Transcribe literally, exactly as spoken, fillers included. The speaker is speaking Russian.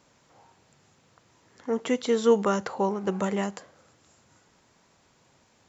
у тети зубы от холода болят